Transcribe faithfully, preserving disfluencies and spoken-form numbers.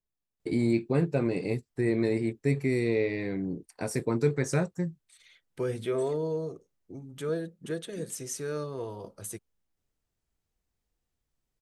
Y cuéntame, este, me dijiste que mm, ¿hace cuánto empezaste? Pues yo, yo, he- yo he hecho ejercicio así